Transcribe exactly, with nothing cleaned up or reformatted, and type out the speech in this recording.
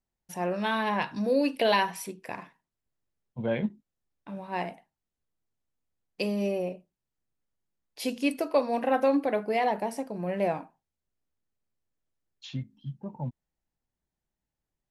Usar una muy clásica. Ok. Vamos a ver. Eh, chiquito como un ratón, pero cuida la casa como un león. Chiquito como